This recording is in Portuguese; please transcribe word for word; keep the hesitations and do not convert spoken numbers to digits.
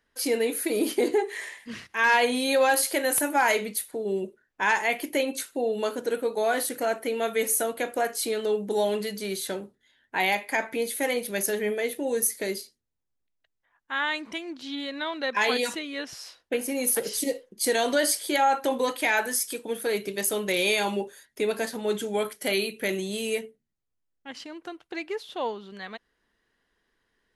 rotina, enfim. Aí eu acho que é nessa vibe, tipo. a- É que tem, tipo, uma cantora que eu gosto, que ela tem uma versão que é Platino Blonde Edition. Aí a capinha é diferente, mas são as mesmas músicas. Ah, entendi. Não, deve, Aí pode eu ser isso. pensei nisso. Acho- Ti- Tirando as que elas estão bloqueadas, que, como eu falei, tem versão demo, tem uma que ela chamou de work tape ali. Achei um tanto preguiçoso, né?